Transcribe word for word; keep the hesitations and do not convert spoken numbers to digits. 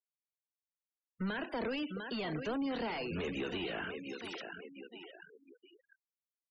Marta Ruiz Marta y Antonio Ray. Mediodía, mediodía, mediodía.